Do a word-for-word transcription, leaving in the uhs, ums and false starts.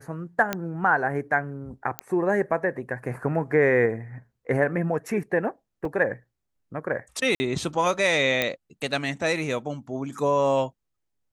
son tan malas y tan absurdas y patéticas que es como que es el mismo chiste, ¿no? ¿Tú crees? ¿No crees? Sí, supongo que, que también está dirigido por un público